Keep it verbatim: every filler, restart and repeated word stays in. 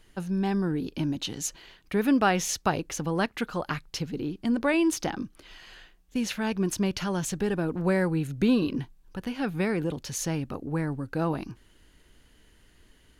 of memory images driven by spikes of electrical activity in the brainstem. These fragments may tell us a bit about where we've been, but they have very little to say about where we're going.